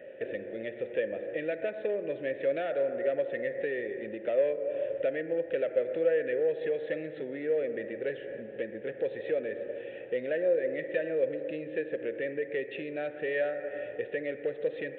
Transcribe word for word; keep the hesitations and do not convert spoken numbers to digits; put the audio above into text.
en estos temas. En la caso nos mencionaron, digamos, en este indicador, también vemos que la apertura de negocios se han subido en veintitrés, veintitrés posiciones. En, el año, en este año dos mil quince se pretende que China sea, esté en el puesto ciento